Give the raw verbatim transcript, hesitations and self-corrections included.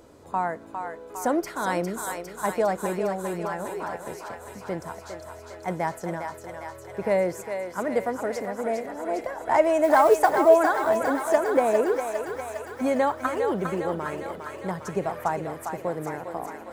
part. Sometimes, Sometimes I feel like maybe only my own life has been touched, and that's enough. Because I'm a different person every day when I wake up. I mean, there's always something going on, and some days, you know, I need to be reminded not to give up five minutes before the miracle.